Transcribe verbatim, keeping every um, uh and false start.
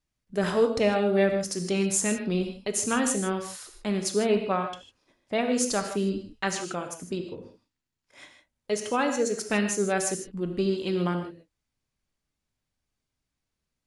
The hotel where mister Dane sent me, it's nice enough in its way, but very stuffy as regards the people. It's twice as expensive as it would be in London.